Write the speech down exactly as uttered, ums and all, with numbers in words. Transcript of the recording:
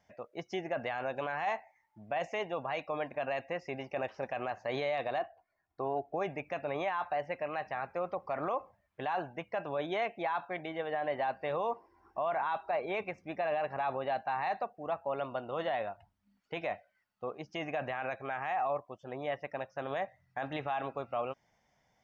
तो इस चीज़ का ध्यान रखना है। वैसे जो भाई कमेंट कर रहे थे सीरीज कनेक्शन करना सही है या गलत, तो कोई दिक्कत नहीं है, आप ऐसे करना चाहते हो तो कर लो। फिलहाल दिक्कत वही है कि आप डीजे बजाने जाते हो और आपका एक स्पीकर अगर ख़राब हो जाता है तो पूरा कॉलम बंद हो जाएगा, ठीक है। तो इस चीज़ का ध्यान रखना है और कुछ नहीं है ऐसे कनेक्शन में। एम्पलीफायर में कोई प्रॉब्लम